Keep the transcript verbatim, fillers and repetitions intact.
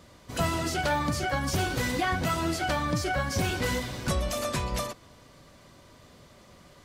恭喜恭喜恭喜你呀！恭喜恭喜恭喜你！